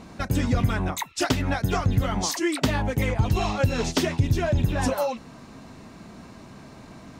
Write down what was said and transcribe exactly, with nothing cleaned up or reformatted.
To your manner, chatting that done grammar. Street navigator, bottomless, check your journey planner. To all